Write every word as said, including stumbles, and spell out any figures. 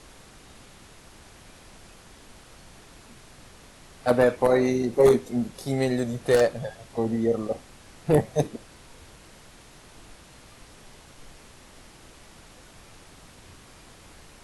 Vabbè, poi, poi chi meglio di te eh, può dirlo.